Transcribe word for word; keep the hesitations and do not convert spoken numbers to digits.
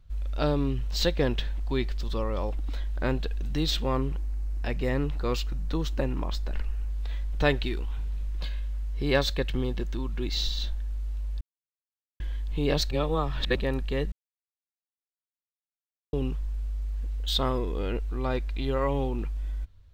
um, second quick tutorial, and this one again goes to Sten Master. Thank you. He asked me to do this. He asked how I can get own sound, uh, like your own